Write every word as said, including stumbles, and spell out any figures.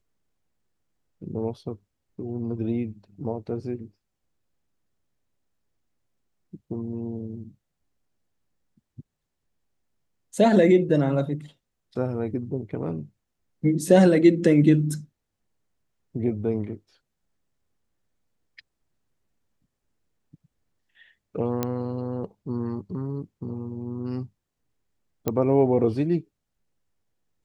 الوسط ومدريد معتزل. مم، سهلة جدا على فكرة. سهلة جدا كمان. سهلة جدا جدا. جدا جدا. آه... مم، مم، مم. طب هل هو برازيلي؟